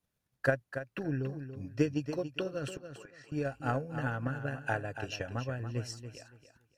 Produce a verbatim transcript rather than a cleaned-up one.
Catulo dedicó toda su poesía a una amada a la que llamaba Lesbia.